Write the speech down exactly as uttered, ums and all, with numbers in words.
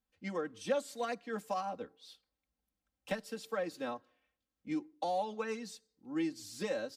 You are just like your fathers. Catch this phrase now. You always resist